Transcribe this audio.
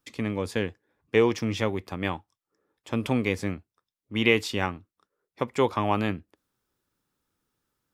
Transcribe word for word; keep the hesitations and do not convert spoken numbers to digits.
시키는 것을 매우 중시하고 있다며 전통 계승, 미래 지향, 협조 강화는